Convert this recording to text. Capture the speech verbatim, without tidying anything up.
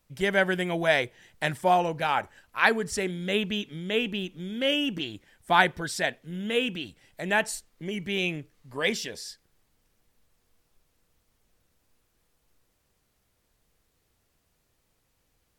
give everything away and follow God. I would say maybe, maybe, maybe five percent, maybe. And that's me being gracious.